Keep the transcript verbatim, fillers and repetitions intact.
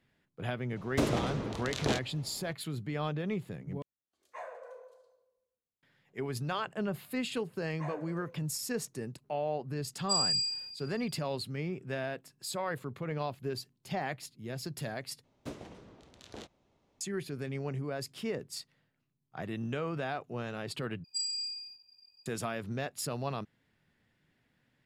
But having a great time, a great connection, sex was beyond anything. Whoa. It was not an official thing, but we were consistent all this time. So then he tells me that, sorry for putting off this text, yes, a text, serious with anyone who has kids. I didn't know that when I started. Says I have met someone. I'm